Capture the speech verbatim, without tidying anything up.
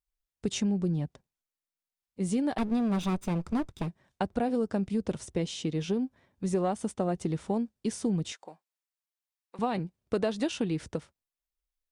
Почему бы нет? Зина одним нажатием кнопки отправила компьютер в спящий режим, взяла со стола телефон и сумочку. «Вань, подождешь у лифтов?»